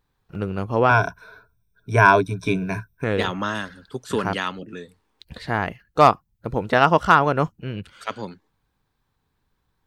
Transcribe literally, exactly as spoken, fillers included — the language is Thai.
หนึ่งนะเพราะว่ายาวจริงๆนะยาวมากทุกส่วนยาวหมดเลยใช่ก็แต่ผมจะเล่าคร่าวๆกันเนาะอืมครับผม